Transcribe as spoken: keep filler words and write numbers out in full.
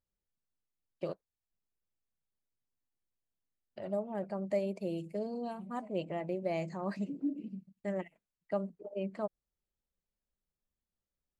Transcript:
Chủ, đúng rồi, công ty thì cứ hết việc là đi về thôi. Nên là công ty không